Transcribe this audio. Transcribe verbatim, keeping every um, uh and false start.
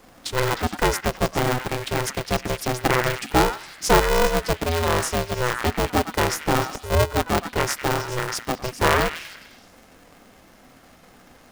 Na podcast Fotografie občianskej častice Zdravočko sa môžete prihlásiť na Apple Podcastách, Google Podcastách, na Spotify